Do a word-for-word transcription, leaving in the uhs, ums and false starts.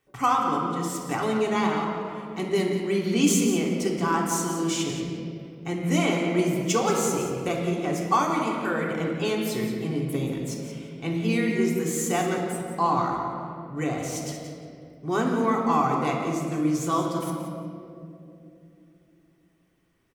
problem, just spelling it out, and then releasing it to God's solution. And then rejoicing that he has already heard and answered in advance. And here is the seventh R, rest. One more R that is the result of